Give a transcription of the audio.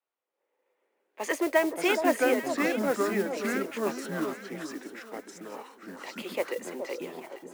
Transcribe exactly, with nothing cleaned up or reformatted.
Was ist mit deinem Zeh passiert? Was ist mit deinem Zeh passiert? Rief sie dem Spatz nach. Da kicherte es hinter ihr.